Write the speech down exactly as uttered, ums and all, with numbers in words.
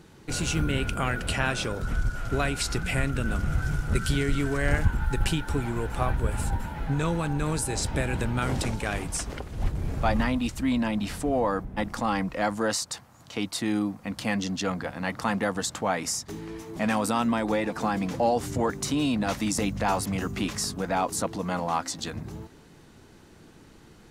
Choices you make aren't casual. Lives depend on them. The gear you wear, the people you rope up with. No one knows this better than mountain guides. By ninety-three, ninety-four, I'd climbed Everest, K two, and Kanchenjunga, and I'd climbed Everest twice. And I was on my way to climbing all fourteen of these eight thousand meter peaks without supplemental oxygen.